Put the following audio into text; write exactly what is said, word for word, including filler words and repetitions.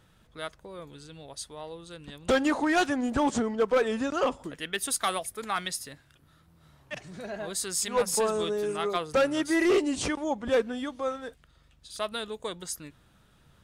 Клятку, изыму вас валузы, не... Да нихуя ты не должен у меня брать, иди нахуй! А тебе что сказал, ты на месте? Вы с семнадцать будете наказаны. Да не бери ничего, блядь, ну ёбаный... С одной рукой быстрый.